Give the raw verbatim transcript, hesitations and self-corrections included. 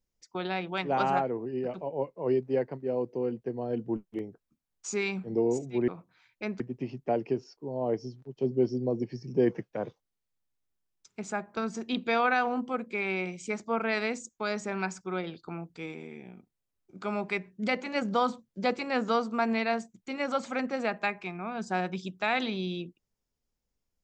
escuela y bueno, o sea, Claro, y a- tú- ho- hoy en día ha cambiado todo el tema del bullying, sí, siendo sí. bullying o- ent- digital, que es como a veces, muchas veces más difícil de detectar. exacto, entonces, y peor aún porque si es por redes puede ser más cruel, como que, como que ya tienes dos, ya tienes dos maneras, tienes dos frentes de ataque, ¿no? O sea, digital y